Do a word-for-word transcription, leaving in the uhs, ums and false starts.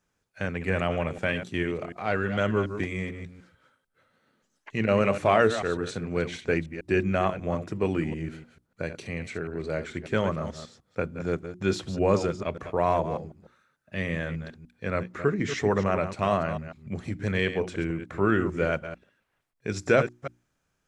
And again, I want to thank you. I remember being, you know, in a fire service in which they did not want to believe that cancer was actually killing us, that, that this wasn't a problem. And in a pretty short amount of time, we've been able to prove that it's definitely